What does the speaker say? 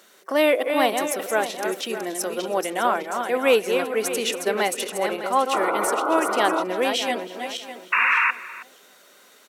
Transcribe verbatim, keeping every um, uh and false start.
Clear acquaintance of Russian achievements of the modern art, a raising of prestige of domestic modern culture, and support young generation.